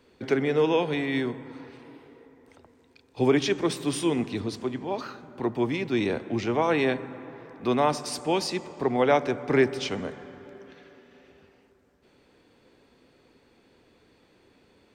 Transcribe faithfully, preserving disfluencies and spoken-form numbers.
Термінологією, говорячи про стосунки, Господь Бог проповідує, уживає до нас спосіб промовляти притчами.